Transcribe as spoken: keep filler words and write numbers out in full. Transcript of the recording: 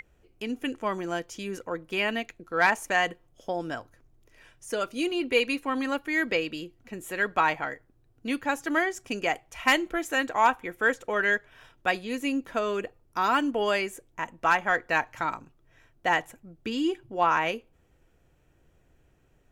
infant formula to use organic, grass-fed, whole milk. So if you need baby formula for your baby, consider ByHeart. New customers can get ten percent off your first order by using code ONBOYS at by heart dot com. That's B Y